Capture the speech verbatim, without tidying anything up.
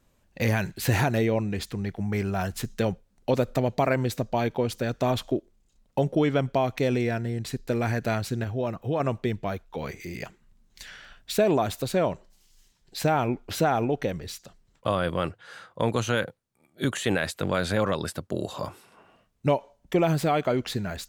eihän, sehän ei onnistu niin kuin millään. Et sitten on otettava paremmista paikoista ja taas kun on kuivempaa keliä, niin sitten lähdetään sinne huono, huonompiin paikkoihin ja sellaista se on, sään, sään lukemista. Aivan. Onko se yksinäistä vai seurallista puuhaa? No kyllähän se aika yksinäistä